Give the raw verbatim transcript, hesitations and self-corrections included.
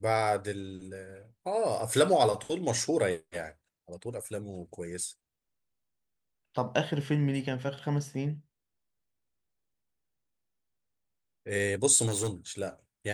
بعد ال اه افلامه على طول مشهورة يعني، على طول افلامه كويسة. طب آخر فيلم ليه كان في آخر خمس سنين؟ إيه بص ما اظنش لا،